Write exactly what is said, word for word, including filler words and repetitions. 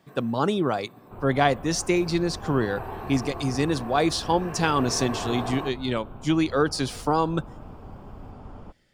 the money right for a guy at this stage in his career. He's got, he's in his wife's hometown, essentially. Ju, you know, Julie Ertz is from